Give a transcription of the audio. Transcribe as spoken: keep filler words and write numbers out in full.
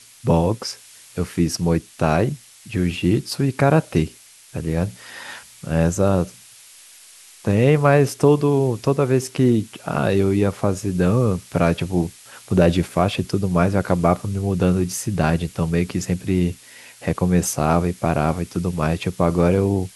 boxe, eu fiz Muay Thai, Jiu-Jitsu e Karatê, tá ligado? Exato. Tem, mas todo, toda vez que ah, eu ia fazer dan pra, tipo, mudar de faixa e tudo mais, eu acabava me mudando de cidade. Então meio que sempre recomeçava e parava e tudo mais. Tipo, agora eu